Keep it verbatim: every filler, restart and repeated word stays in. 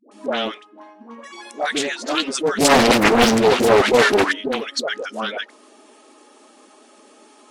round. Actually, as time as the first one, where you don't expect to find that